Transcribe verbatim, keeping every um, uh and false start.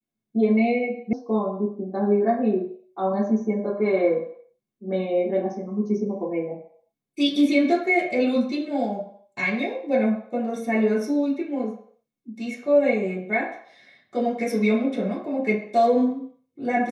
Tiene con distintas vibras y aún así siento que me relaciono muchísimo con ella. Sí, y siento que el último año, bueno, cuando salió su último disco de Brat, como que subió mucho, ¿no? Como que todo la